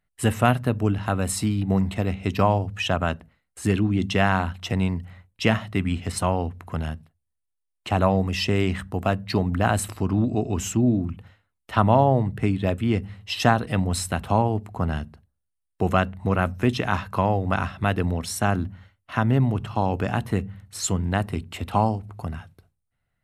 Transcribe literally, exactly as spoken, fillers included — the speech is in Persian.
ز فرط بوالهوسی منکر حجاب شود، ز روی جهل چنین جهد بی حساب کند. کلام شیخ بود جمله از فروع و اصول، تمام پیروی شرع مستطاب کند. بود مروج احکام احمد مرسل، همه متابعت سنت کتاب کند.